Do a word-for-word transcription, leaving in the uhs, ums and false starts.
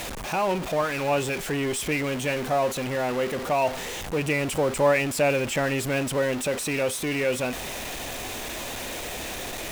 how important was it for you, speaking with Jen Carlton here on Wake Up Call with Dan Tortora inside of the Charney's Menswear in Tuxedo Studios on